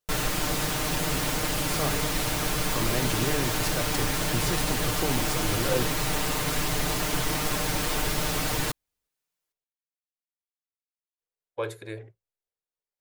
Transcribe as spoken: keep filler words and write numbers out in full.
Sorry, from an engineering perspective, consistent performance under load. Pode crer.